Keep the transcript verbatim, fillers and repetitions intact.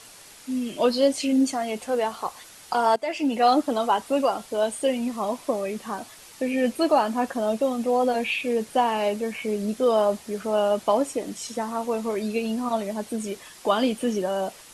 嗯，我觉得其实你想的也特别好，呃，但是你刚刚可能把资管和私人银行混为一谈，就是资管它可能更多的是在就是一个比如说保险旗下，它会或者一个银行里面它自己管理自己的